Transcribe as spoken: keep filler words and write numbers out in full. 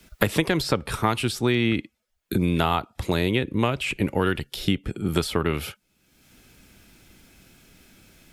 I think I'm subconsciously not playing it much in order to keep the sort of